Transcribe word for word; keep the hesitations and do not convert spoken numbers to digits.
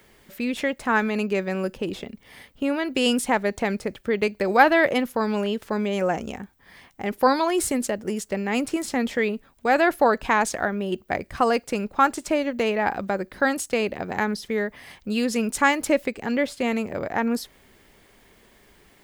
future time in a given location. Human beings have attempted to predict the weather informally for millennia. And formally, since at least the nineteenth century, weather forecasts are made by collecting quantitative data about the current state of the atmosphere and using scientific understanding of atmosphere